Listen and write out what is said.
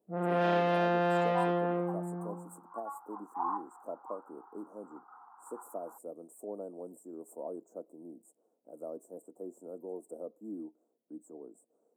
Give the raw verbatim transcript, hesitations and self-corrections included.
Across the country for the past thirty-three years. Call Parker at eight hundred, six five seven, four nine one zero for all your trucking needs. At Valley Transportation, our goal is to help you reach yours.